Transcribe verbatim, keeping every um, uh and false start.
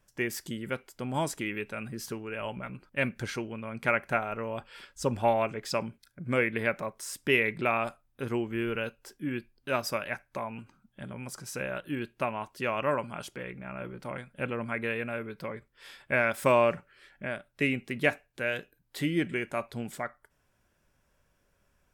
det är skrivet, de har skrivit en historia om en, en person och en karaktär och som har liksom möjlighet att spegla rovdjuret ut, alltså ettan, eller vad man ska säga, utan att göra de här speglingarna överhuvudtaget, eller de här grejerna överhuvudtaget. Eh, för eh, det är inte jättetydligt att hon faktiskt